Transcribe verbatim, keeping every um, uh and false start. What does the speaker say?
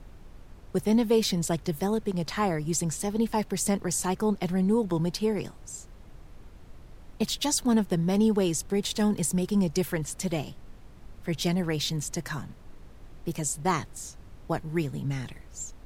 with innovations like developing a tire using seventy-five percent recycled and renewable materials. It's just one of the many ways Bridgestone is making a difference today, for generations to come, because that's what really matters.